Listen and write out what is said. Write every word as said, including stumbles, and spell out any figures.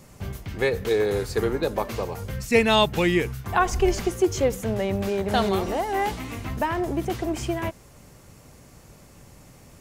Ve e, sebebi de baklava. Sena Bayır. Aşk ilişkisi içerisindeyim diyelim. Tamam. Ve ben bir takım bir şeyler